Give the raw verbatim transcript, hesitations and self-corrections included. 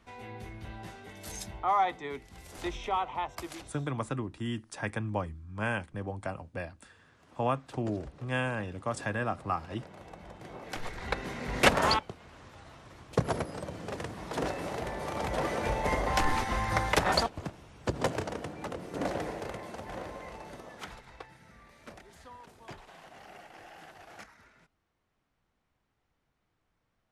Alright, dude. This shot has to be ซึ่งเป็นวัสดุที่ใช้กันบ่อยมากในวงการออกแบบเพราะว่าถูกง่ายแล้วก็ใช้ได้หลากหลาย